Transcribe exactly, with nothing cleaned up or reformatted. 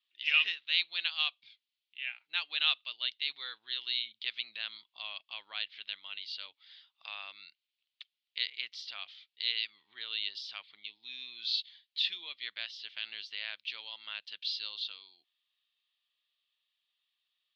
Yep. They went up. Yeah. Not went up, but like they were really giving them a, a ride for their money. So, um, it, it's tough. It really is tough when you lose two of your best defenders. They have Joel Matip still, so